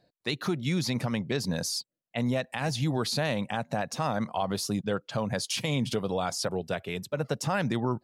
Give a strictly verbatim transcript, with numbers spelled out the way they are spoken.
they could use incoming business. And yet, as you were saying at that time, obviously their tone has changed over the last several decades. But at the time, they were